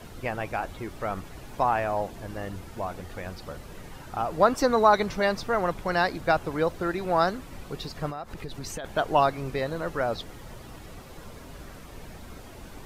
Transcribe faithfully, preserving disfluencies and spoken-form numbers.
Again, I got to from File and then Log and Transfer. Uh, once in the Log and Transfer, I want to point out you've got the Real thirty-one, which has come up because we set that logging bin in our browser.